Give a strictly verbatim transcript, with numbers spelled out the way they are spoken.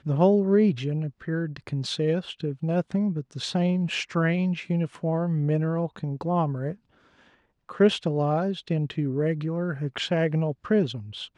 The whole region appeared to consist of nothing but the same strange uniform mineral conglomerate, crystallized into regular hexagonal prisms,